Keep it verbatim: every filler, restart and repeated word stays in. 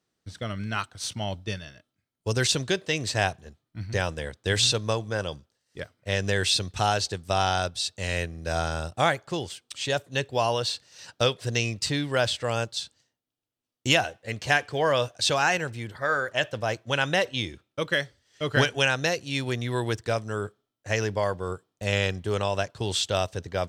It's going to knock a small dent in it. Well, there's some good things happening mm-hmm. down there. There's mm-hmm. some momentum. Yeah. And there's some positive vibes. And, uh, all right, cool. Chef Nick Wallace opening two restaurants. Yeah. And Kat Cora. So I interviewed her at the bike when I met you. Okay. Okay. When, when I met you, when you were with Governor Haley Barbour and doing all that cool stuff at the Governor